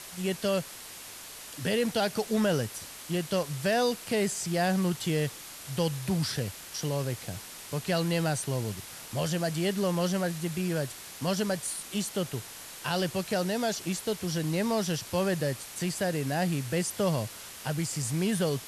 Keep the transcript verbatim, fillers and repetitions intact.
je to, beriem to ako umelec. Je to veľké siahnutie do duše človeka, pokiaľ nemá slobodu. Môže mať jedlo, môže mať kde bývať, môže mať istotu, ale pokiaľ nemáš istotu, že nemôžeš povedať cisár je nahý bez toho, aby si zmizol